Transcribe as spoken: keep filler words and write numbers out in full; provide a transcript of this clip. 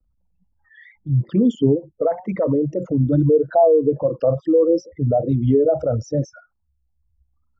Incluso prácticamente fundó el mercado de cortar flores en la Riviera francesa.